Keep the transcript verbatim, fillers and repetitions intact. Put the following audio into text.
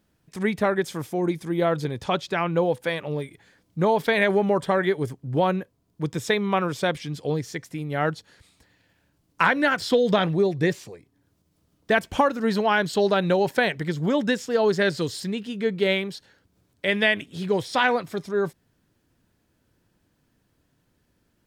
three targets for forty-three yards and a touchdown. Noah Fant only Noah Fant had one more target with one with the same amount of receptions, only sixteen yards. I'm not sold on Will Dissly. That's part of the reason why I'm sold on Noah Fant, because Will Dissly always has those sneaky good games, and then he goes silent for three or four.